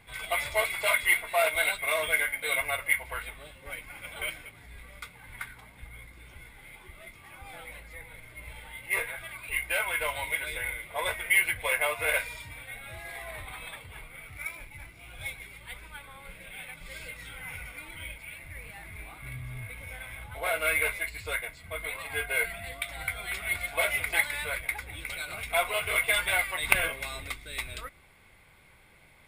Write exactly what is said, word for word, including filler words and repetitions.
I'm supposed to talk to you for five minutes, but I don't think I can do it. I'm not a people person. Right. Yeah, you definitely don't want me to sing. I'll let the music play. How's that? Wow, now you got sixty seconds. Look what you did there. Less than sixty seconds. I'm going to do a countdown from ten.